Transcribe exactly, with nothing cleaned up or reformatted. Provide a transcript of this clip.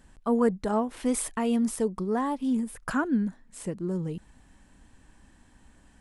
"Oh, Adolphus, I am so glad he has come," said Lily.